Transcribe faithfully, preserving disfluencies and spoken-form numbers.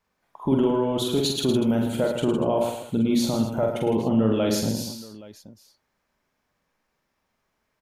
Kuduro switched to the manufacture of the Nissan Patrol under license.